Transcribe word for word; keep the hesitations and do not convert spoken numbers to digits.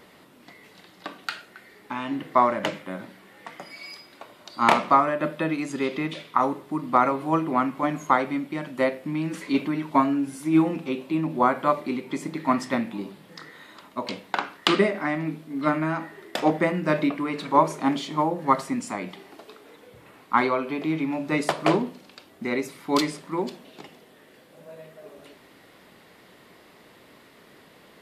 and power adapter. Uh, power adapter is rated output twelve volt one point five ampere. That means it will consume eighteen watt of electricity constantly. Okay, today I am gonna open the D two H box and show what's inside. I already removed the screw. There is four screw.